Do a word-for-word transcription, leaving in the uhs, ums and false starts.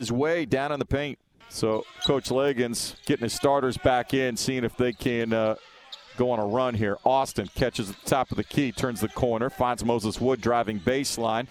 his way down in the paint. So Coach Leggins getting his starters back in, seeing if they can uh, go on a run here. Austin catches at the top of the key, turns the corner, finds Moses Wood driving baseline.